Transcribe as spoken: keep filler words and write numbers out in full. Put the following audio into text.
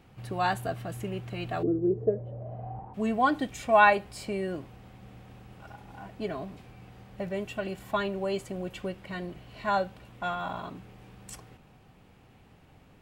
to us that facilitate our research. We want to try to, uh, you know, eventually find ways in which we can help um,